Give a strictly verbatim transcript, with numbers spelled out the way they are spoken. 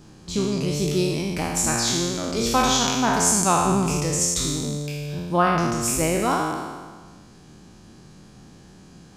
Jugendliche gehen in Ganztagsschulen und ich wollte schon immer wissen, warum sie das tun. Wollen die das selber?